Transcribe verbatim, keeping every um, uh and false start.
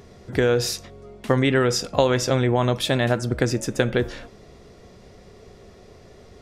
because for me there was always only one option, and that's because it's a template.